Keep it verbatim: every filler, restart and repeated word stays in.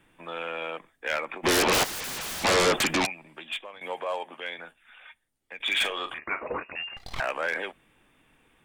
Uh, ja, dan probeer je wel te doen. Een beetje spanning opbouwen op de benen. En het is zo dat ja, wij heel